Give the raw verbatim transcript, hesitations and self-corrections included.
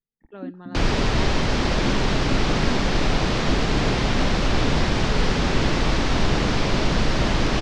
incloent malalties.